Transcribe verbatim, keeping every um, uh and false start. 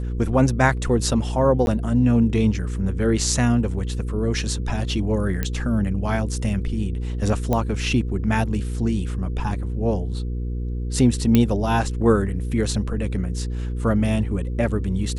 with one's back towards some horrible and unknown danger from the very sound of which the ferocious Apache warriors turn in wild stampede as a flock of sheep would madly flee from a pack of wolves, seems to me the last word in fearsome predicaments for a man who had ever been used to